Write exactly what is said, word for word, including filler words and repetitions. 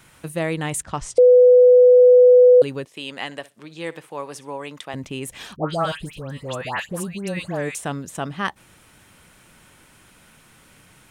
a very nice costume. Hollywood theme, and the year before was Roaring Twenties. A lot of people enjoy that. So we do encourage some some hat